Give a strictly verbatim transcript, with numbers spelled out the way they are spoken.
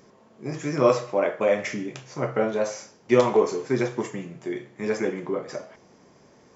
then fifteen dollars for like per entry so my parents just didn't want to go also so they just push me into it then just let me go up inside